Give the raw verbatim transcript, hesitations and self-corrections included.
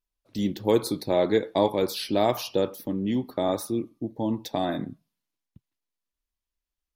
dient heutzutage auch als Schlafstadt von Newcastle upon Tyne.